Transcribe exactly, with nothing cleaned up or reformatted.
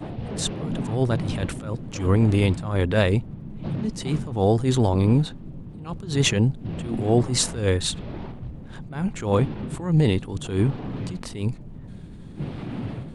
In spite of all that he had felt during the entire day, in the teeth of all his longings, in opposition to all his thirst, Mountjoy, for a minute or two, did think